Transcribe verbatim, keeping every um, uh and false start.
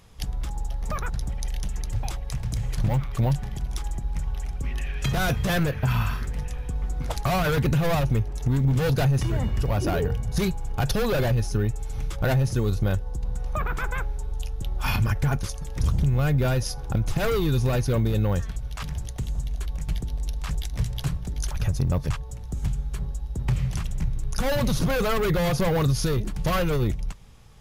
Come on, come on. God damn it. Alright, get the hell out of me. We, we both got history. Get us out of here. See? I told you I got history. I got history with this man. Oh my god, this fucking lag, guys. I'm telling you this lag's gonna be annoying. I can't see nothing. Call with the speed. There we go. That's what I wanted to see. Finally.